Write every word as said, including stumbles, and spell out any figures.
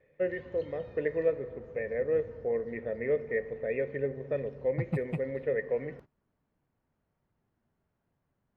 He visto más películas de superhéroes por mis amigos que pues a ellos sí les gustan los cómics, yo no soy mucho de cómics.